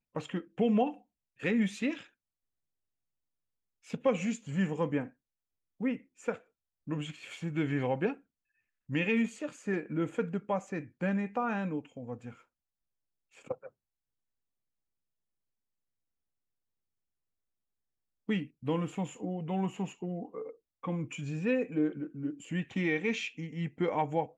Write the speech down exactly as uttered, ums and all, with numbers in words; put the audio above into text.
Parce que pour moi, réussir, c'est pas juste vivre bien. Oui, certes, l'objectif, c'est de vivre bien, mais réussir, c'est le fait de passer d'un état à un autre, on va dire. C'est-à-dire- Oui, dans le sens où, dans le sens où, euh, comme tu disais, le, le- le- celui qui est riche, il, il peut avoir